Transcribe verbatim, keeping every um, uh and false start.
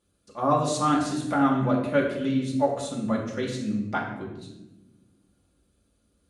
Are the sciences found like Hercules' oxen by tracing them backwards?